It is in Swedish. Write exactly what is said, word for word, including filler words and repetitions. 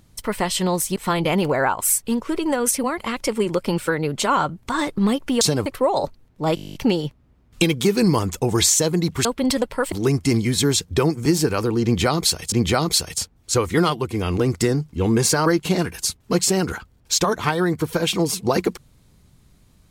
Professionals you find anywhere else, including those who aren't actively looking for a new job, but might be a perfect role, like me. In a given month, over seventy percent open to the perfect LinkedIn users don't visit other leading job sites. Job sites. So if you're not looking on LinkedIn, you'll miss out on great candidates like Sandra. Start hiring professionals like a